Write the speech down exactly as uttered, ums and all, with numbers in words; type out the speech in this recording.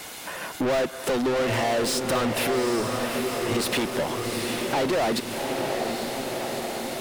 what the Lord has done through his people. I do. I just